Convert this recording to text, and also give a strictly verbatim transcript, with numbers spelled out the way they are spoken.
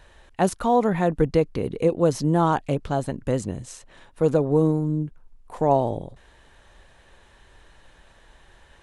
As Calder had predicted, it was not a pleasant business, for the wound crawled.